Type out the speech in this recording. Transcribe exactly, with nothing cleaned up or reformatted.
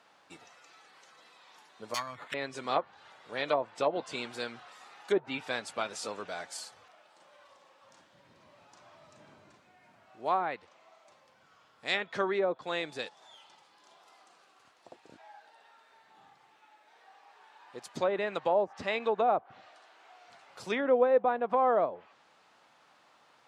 Navarro stands him up. Randolph double teams him. Good defense by the Silverbacks. Wide. And Carrillo claims it. It's played in. The ball tangled up. Cleared away by Navarro.